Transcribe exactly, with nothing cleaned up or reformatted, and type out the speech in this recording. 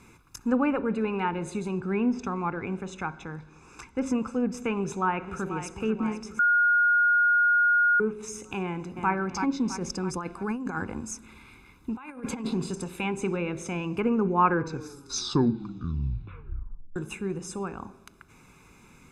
And the way that we're doing that is using green stormwater infrastructure. This includes things like pervious pavement, roofs, and bioretention systems like rain gardens. And bioretention is just a fancy way of saying getting the water to soak through the soil.